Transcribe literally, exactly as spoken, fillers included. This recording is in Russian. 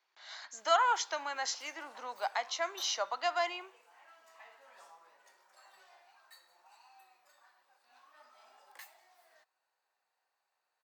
Здорово, что мы нашли друг друга. О чем еще поговорим?